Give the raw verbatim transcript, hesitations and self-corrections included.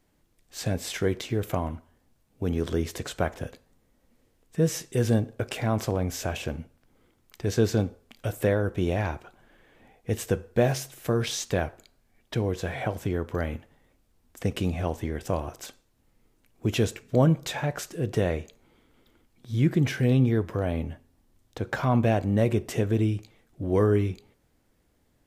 sent straight to your phone when you least expect it. This isn't a counseling session. This isn't a therapy app. It's the best first step towards a healthier brain, thinking healthier thoughts. With just one text a day, you can train your brain to combat negativity, worry,